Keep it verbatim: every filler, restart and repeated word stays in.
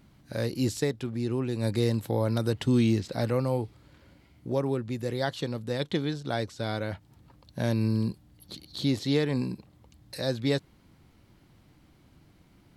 uh, is said to be ruling again for another two years. I don't know what will be the reaction of the activists like Sarah. And she's here in S B S.